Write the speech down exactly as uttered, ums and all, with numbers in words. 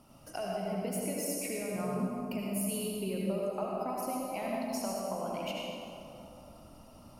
of the Hibiscus trionum can see via both outcrossing and self-pollination.